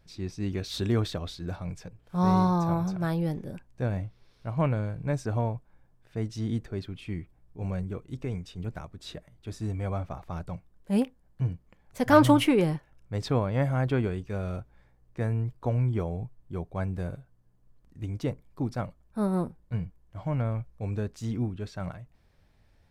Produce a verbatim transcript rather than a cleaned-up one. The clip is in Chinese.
其实是一个十六小时的航程，哦，蛮远的。对，然后呢，那时候飞机一推出去，我们有一个引擎就打不起来，就是没有办法发动。哎、欸，嗯，才刚出去耶。没错，因为它就有一个跟供油有关的零件故障。嗯嗯嗯，然后呢，我们的机务就上来，